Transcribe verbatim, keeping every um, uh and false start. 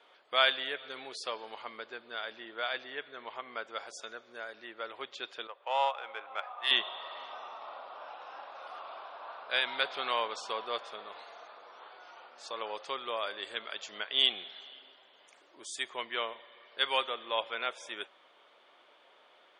وعلي بن موسى ومحمد بن علي وعلي بن محمد وحسن بن علي والحجة القائم المهدي أئمتنا وساداتنا صلوات الله عليهم أجمعين. أوصيكم يا عباد الله ونفسي